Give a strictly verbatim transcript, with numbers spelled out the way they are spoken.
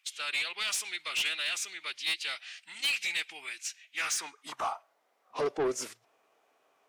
starý, alebo ja som iba žena, ja som iba dieťa. Nikdy nepovedz, ja som iba. Ale povedz,